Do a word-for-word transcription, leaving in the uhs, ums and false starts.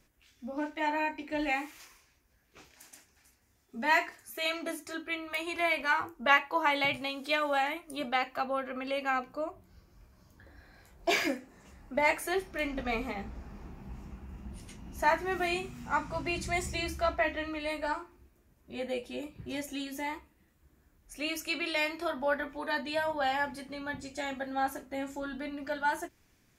बहुत प्यारा आर्टिकल है। बैक सेम डिजिटल प्रिंट में ही रहेगा, बैक को हाईलाइट नहीं किया हुआ है। ये बैक का बॉर्डर मिलेगा आपको। बैक सिर्फ प्रिंट में है। साथ में भाई आपको बीच में स्लीव्स का पैटर्न मिलेगा। ये देखिए, ये स्लीव्स हैं। स्लीव्स की भी लेंथ और बॉर्डर पूरा दिया हुआ है। आप जितनी मर्जी चाहे बनवा सकते हैं, फुल भी निकलवा सकते हैं।